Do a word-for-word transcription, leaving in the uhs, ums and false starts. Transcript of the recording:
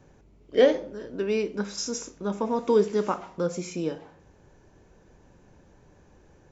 the four four two is near the C C